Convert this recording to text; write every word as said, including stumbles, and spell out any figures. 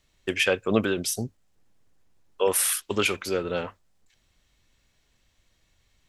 diye bir şarkı, onu bilir misin? Of, o da çok güzeldir ha.